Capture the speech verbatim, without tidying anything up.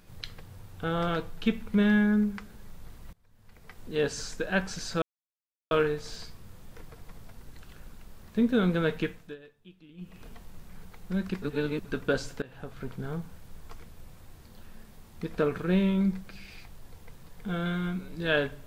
Uh, equipment. Yes, the accessories. I think that I'm gonna keep the Eagly. I'm gonna keep the, the best that I have right now. Little ring. Um, yeah.